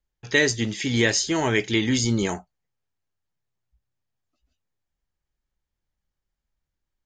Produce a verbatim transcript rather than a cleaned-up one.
Hypothèse d'une filiation avec les Lusignan.